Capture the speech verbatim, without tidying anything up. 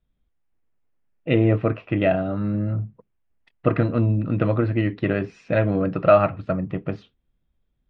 Eh, porque quería, mm, porque un, un- un tema curioso que yo quiero es en algún momento trabajar justamente, pues,